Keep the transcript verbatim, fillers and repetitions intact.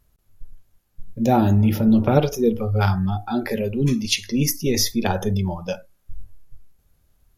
Da anni fanno parte del programma anche raduni di ciclisti e sfilate di moda.